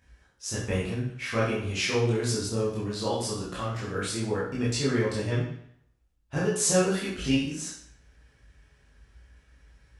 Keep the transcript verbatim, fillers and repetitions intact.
said Bacon, shrugging his shoulders as though the results of the controversy were immaterial to him. "Have it so, if you please."